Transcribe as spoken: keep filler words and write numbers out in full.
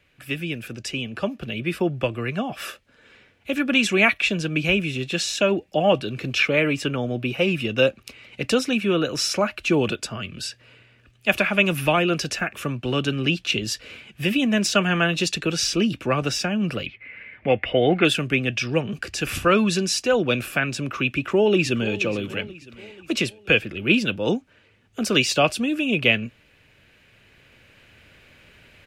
Vivian for the tea and company before buggering off. Everybody's reactions and behaviours are just so odd and contrary to normal behaviour that it does leave you a little slack-jawed at times. After having a violent attack from blood and leeches, Vivian then somehow manages to go to sleep rather soundly, while Paul goes from being a drunk to frozen still when phantom creepy crawlies emerge all over him, which is perfectly reasonable, until he starts moving again.